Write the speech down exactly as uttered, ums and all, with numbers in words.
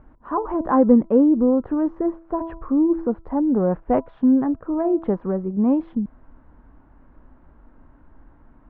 How had I been able to resist such proofs of tender affection and courageous resignation?